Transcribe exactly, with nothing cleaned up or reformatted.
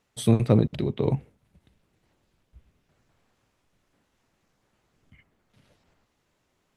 そのためってこと？